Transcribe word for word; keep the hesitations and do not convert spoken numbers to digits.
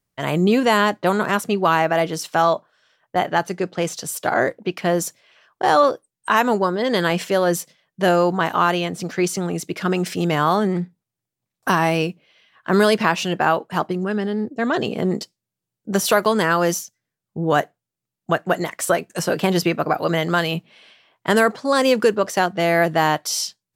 And I knew that. Don't ask me why, but I just felt that that's a good place to start because, well, I'm a woman and I feel as though my audience increasingly is becoming female, and I, I'm really passionate about helping women and their money. And the struggle now is what, what, what next? Like, so it can't just be a book about women and money. And there are plenty of good books out there that